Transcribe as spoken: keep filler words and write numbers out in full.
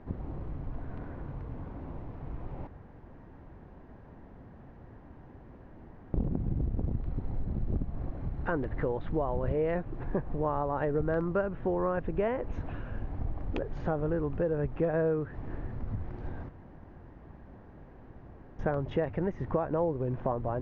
And of course, while we're here, while I remember before I forget, let's have a little bit of a go. Sound check, and this is quite an old wind farm by